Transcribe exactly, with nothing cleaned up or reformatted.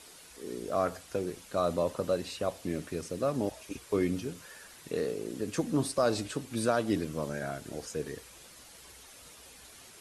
E, artık tabii galiba o kadar iş yapmıyor piyasada ama o çocuk oyuncu. E, çok nostaljik, çok güzel gelir bana yani o seri.